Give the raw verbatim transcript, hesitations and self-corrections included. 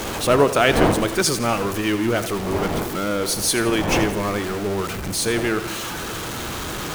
So I wrote to iTunes, I'm like, this is not a review, you have to remove it. Uh, sincerely, Giovanni, your Lord and Savior.